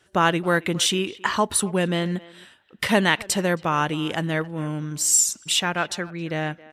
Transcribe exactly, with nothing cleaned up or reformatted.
body work, and she helps women connect to their body and their wombs. Shout out to Rita.